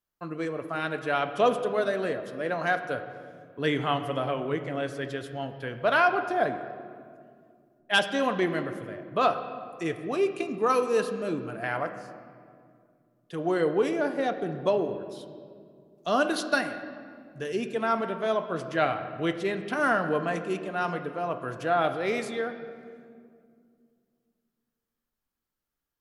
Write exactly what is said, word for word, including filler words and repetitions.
to be able to find a job close to where they live, so they don't have to leave home for the whole week unless they just want to. But I would tell you, I still want to be remembered for that. But if we can grow this movement, Alex, to where we are helping boards understand the economic developer's job, which in turn will make economic developers' jobs easier,